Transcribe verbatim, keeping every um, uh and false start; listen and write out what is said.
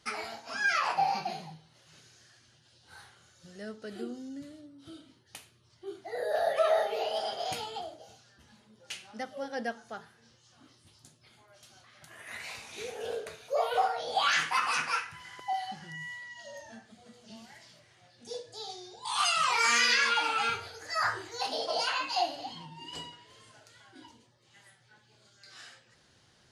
Wala pa doon na. Dakpa ka, dakpa.